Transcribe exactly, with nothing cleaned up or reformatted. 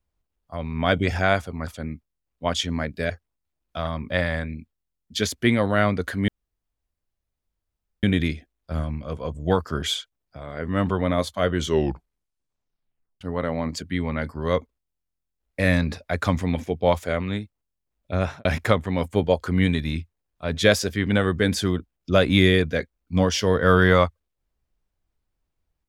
on my behalf and my friend watching my dad, um, and just being around the commu community, um, of of workers. Uh, I remember when I was five years old or what I wanted to be when I grew up, and I come from a football family. Uh, I come from a football community. Uh, Jess, if you've never been to Lightyear, that North Shore area,